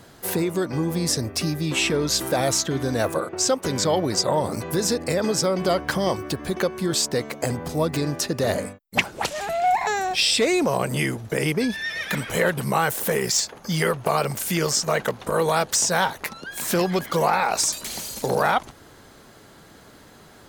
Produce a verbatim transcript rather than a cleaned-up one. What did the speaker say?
Favorite movies and T V shows faster than ever. Something's always on. Visit Amazon dot com to pick up your stick and plug in today. Shame on you, baby. Compared to my face, your bottom feels like a burlap sack filled with glass. Wrap?